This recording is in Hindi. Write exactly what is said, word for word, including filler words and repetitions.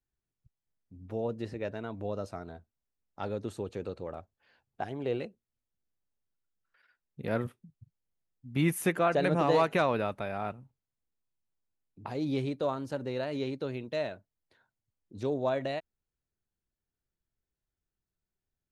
बहुत, जिसे कहते हैं ना, बहुत आसान है, अगर तू सोचे तो थोड़ा टाइम ले ले। यार बीच से चल काटने मैं पे तुझे, हवा क्या हो जाता है यार? भाई यही तो आंसर दे रहा है, यही तो हिंट है, जो वर्ड है।